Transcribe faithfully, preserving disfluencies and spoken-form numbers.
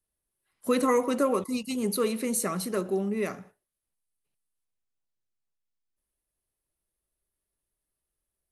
回头回头我可以给你做一份详细的攻略。